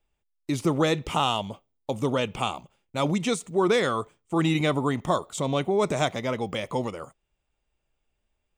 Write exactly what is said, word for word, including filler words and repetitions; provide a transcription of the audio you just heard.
is the red palm of the red palm. Now, we just were there for an Eating Evergreen Park, so I'm like, well, what the heck? I got to go back over there.